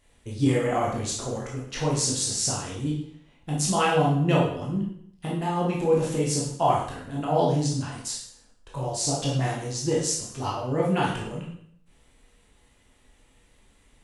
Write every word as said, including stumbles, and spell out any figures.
a year at Arthur's court with choice of society, and smile on no one, and now before the face of Arthur and all his knights, to call such a man as this the flower of knighthood.